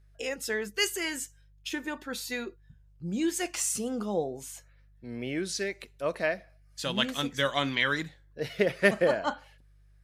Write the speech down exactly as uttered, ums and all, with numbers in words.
answers. This is Trivial Pursuit music singles. Music, okay. So, like, un- they're unmarried? Yeah.